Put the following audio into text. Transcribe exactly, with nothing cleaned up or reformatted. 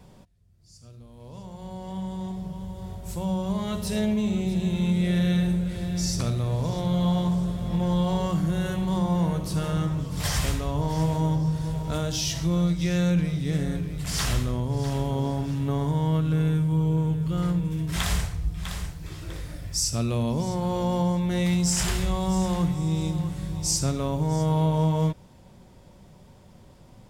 سلام فاطمیه، سلام ماه ماتم، سلام اشک و گریه، سلام ناله و غم. سلام ای سیاهی، سلام